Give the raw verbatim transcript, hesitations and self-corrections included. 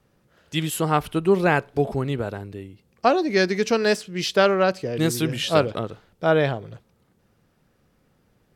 دویست و هفتاد و دو رد بکنی برنده ای. آره دیگه دیگه چون نصف بیشتر رو رد کردی. نصف بیشتر آره. آره برای همونه.